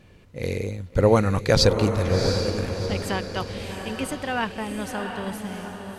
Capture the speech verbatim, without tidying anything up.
Eh, pero bueno, nos queda cerquita, es lo bueno que tenemos. Exacto. ¿En qué se trabaja en los autos? Eh?